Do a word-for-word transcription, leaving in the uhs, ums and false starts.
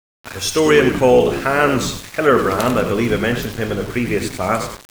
historian called Hans Hillerbrand. I believe I mentioned him in a previous class.